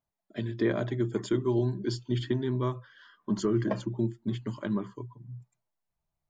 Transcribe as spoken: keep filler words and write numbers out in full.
Eine derartige Verzögerung ist nicht hinnehmbar und sollte in Zukunft nicht noch einmal vorkommen.